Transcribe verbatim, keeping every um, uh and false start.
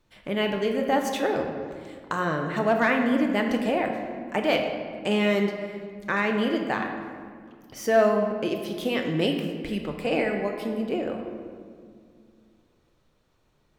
And I believe that that's true. Um, however, I needed them to care. I did. And I needed that. So if you can't make people care, what can you do?